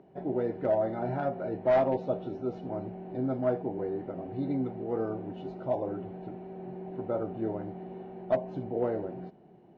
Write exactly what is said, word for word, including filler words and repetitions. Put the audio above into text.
Microwave going. I have a bottle such as this one in the microwave, and I'm heating the water, which is colored to, for better viewing, up to boiling.